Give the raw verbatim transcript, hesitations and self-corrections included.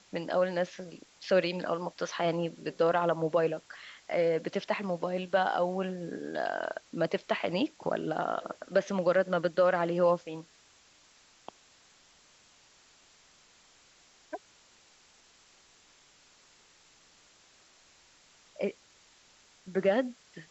من اول الناس سوري من اول ما بتصحى يعني بتدور على موبايلك. آه، بتفتح الموبايل بقى اول ما تفتح عينيك، ولا بس مجرد ما بتدور عليه هو فين؟ آه، بجد؟